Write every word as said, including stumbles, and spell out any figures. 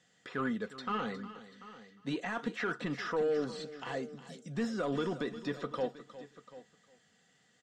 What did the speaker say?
period of time. The aperture controls, I, this is a little bit difficult